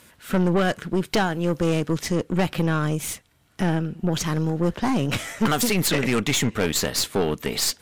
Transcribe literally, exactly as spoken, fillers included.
from the work that we've done, you'll be able to recognise um, what animal we're playing. And I've seen some of the audition process for this.